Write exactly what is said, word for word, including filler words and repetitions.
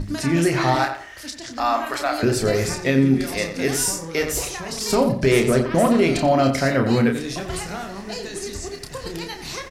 It's usually hot. Um, for this race, and it, it's it's so big. Like going to Daytona, trying to ruin it.